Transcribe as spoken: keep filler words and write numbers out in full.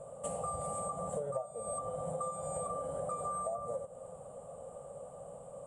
कोई बात नहीं।